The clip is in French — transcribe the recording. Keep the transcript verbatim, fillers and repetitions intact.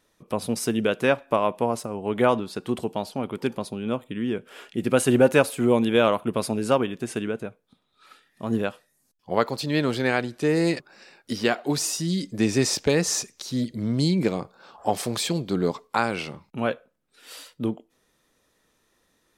pinson célibataire par rapport à ça, au regard de cet autre pinson à côté, le pinson du Nord, qui lui, euh, il était pas célibataire, si tu veux, en hiver, alors que le pinson des arbres, il était célibataire en hiver. On va continuer nos généralités. Il y a aussi des espèces qui migrent en fonction de leur âge. Ouais. Donc,